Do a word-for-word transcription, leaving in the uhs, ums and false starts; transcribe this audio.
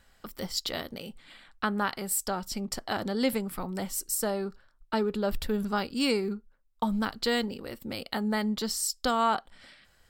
of this journey, and that is starting to earn a living from this. So I would love to invite you on that journey with me, and then just start